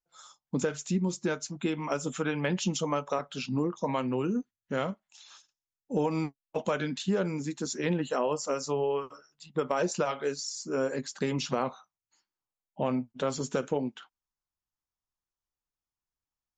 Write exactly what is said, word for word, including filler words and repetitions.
Und selbst die mussten ja zugeben, also für den Menschen schon mal praktisch null Komma null, ja. Und auch bei den Tieren sieht es ähnlich aus. Also die Beweislage ist äh, extrem schwach. Und das ist der Punkt.